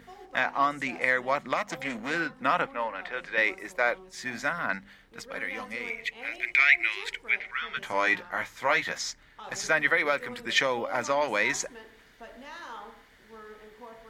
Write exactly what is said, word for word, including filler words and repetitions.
uh, on the air. What lots of you will not have known until today is that Suzanne, despite her young age, has been diagnosed with rheumatoid arthritis. Uh, Suzanne, you're very welcome to the show as always. But now we're incorporating